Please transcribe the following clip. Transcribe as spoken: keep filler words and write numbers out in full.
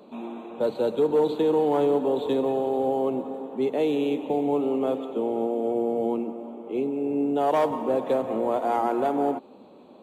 فستبصر ويبصرون بأيكم المفتون إن ربك هو أعلم